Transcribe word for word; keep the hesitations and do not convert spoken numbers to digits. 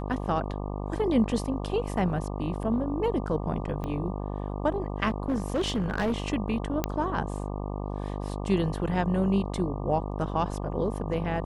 I thought, what an interesting case I must be from a medical point of view. What an acquisition I should be to a class. Students would have no need to walk the hospitals if they had